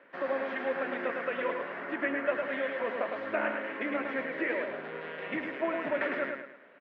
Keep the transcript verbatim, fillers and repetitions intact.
Вам чего-то не достает, тебе не достает просто встать и начать делать. Использовать уже...